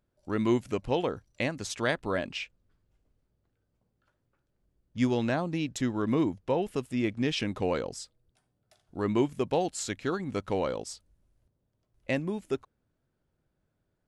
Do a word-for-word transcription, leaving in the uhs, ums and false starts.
Remove the puller and the strap wrench. You will now need to remove both of the ignition coils. Remove the bolts securing the coils, and move the